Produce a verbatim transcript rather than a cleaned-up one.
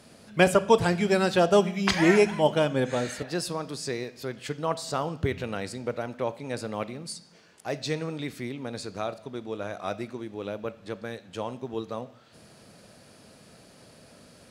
मैं सबको thank you कहना चाहता हूँ क्योंकि यही एक मौका है मेरे पास. I just want to say, so it should not sound patronizing, but I'm talking as an audience. I genuinely feel, मैंने सिद्धार्थ को भी बोला है, आदि को भी बोला है, but जब मैं जॉन को बोलता हूँ